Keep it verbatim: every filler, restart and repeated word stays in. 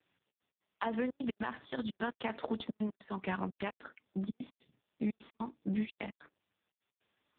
Avenue des Martyrs du vingt-quatre août mille neuf cent quarante-quatre, dix, huit cents Buchères.